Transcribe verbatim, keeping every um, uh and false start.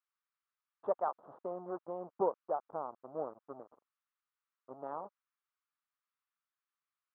Check out sustain your game book dot com for more information. And now,